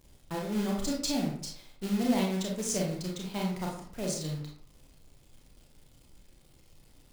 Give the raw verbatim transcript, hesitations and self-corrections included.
I will not attempt, in the language of the Senator, to handcuff the President.